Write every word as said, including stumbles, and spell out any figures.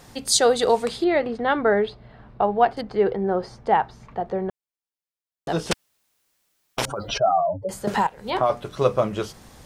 It shows you over here these numbers of what to do in those steps that they're not. This is for chow. This is the pattern, yeah. How to clip them just